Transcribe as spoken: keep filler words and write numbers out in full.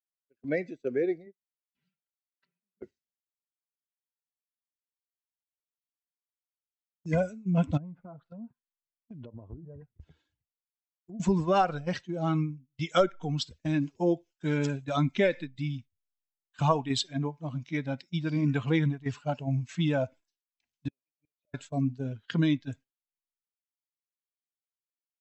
De gemeentes, dat weet ik niet. Ja, mag ik nog één vraag stellen? Dat mag u. Ja. Hoeveel waarde hecht u aan die uitkomst en ook uh, de enquête die gehouden is en ook nog een keer dat iedereen de gelegenheid heeft gehad om via de site van de gemeente